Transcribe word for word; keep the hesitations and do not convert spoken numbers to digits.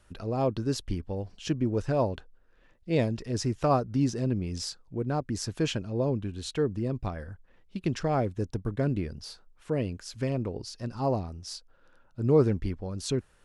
allowed to this people should be withheld, and as he thought these enemies would not be sufficient alone to disturb the empire, he contrived that the Burgundians, Franks, Vandals, and Alans, a northern people in certain